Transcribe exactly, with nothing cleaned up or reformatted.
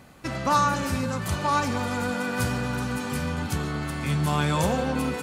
By the fire in my old